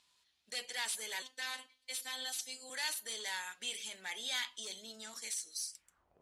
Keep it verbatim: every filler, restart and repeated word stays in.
Detrás del altar están las figuras de la Virgen María y el Niño Jesús.